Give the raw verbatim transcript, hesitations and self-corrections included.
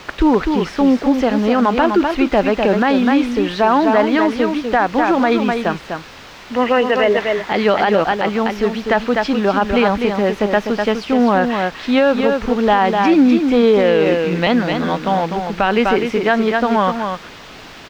tours qui sont concernés. On en parle tout de suite avec Maëlys Jahan d'Alliance Vita. Bonjour Maëlys. Bonjour Isabelle. Alors, alors Alliance Vita, faut-il le rappeler, hein, cette, cette association euh, qui œuvre pour la dignité euh, humaine, on en entend beaucoup parler ces, ces derniers temps.